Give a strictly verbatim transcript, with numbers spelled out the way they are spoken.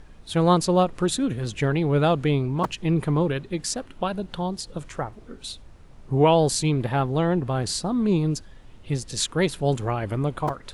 Sir Launcelot pursued his journey without being much incommoded except by the taunts of travellers, who all seemed to have learned by some means his disgraceful drive in the cart.